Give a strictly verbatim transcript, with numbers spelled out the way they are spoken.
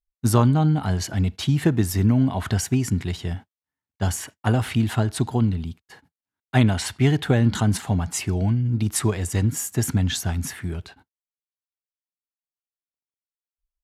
sondern als eine tiefe Besinnung auf das Wesentliche, das aller Vielfalt zugrunde liegt, einer spirituellen Transformation, die zur Essenz des Menschseins führt.